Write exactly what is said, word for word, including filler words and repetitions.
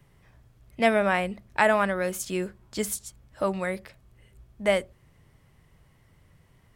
Never mind. I don't want to roast you. Just homework. That